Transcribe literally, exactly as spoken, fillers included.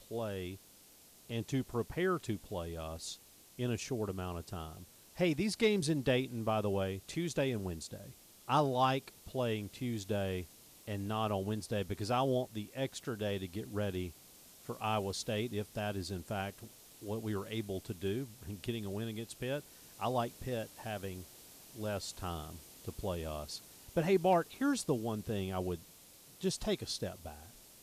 play and to prepare to play us in a short amount of time. Hey, these games in Dayton, by the way, Tuesday and Wednesday. I like playing Tuesday and not on Wednesday because I want the extra day to get ready for Iowa State, if that is in fact what we were able to do in getting a win against Pitt. I like Pitt having less time to play us. But hey, Bart, here's the one thing I would just take a step back.